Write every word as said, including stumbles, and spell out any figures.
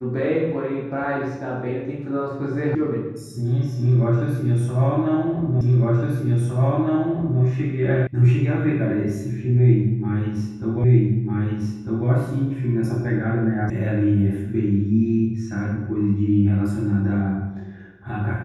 bem, porém, para ele se dar bem, ele tem que fazer umas coisas erradas. Sim, sim, gosto assim. Eu só não, não, sim, gosto assim. Eu só não, não cheguei a, não cheguei a ver, cara, esse filme aí. Mas eu gostei, mas eu gosto sim de filme nessa pegada, né? É ali F B I, sabe, coisa de relacionada a, a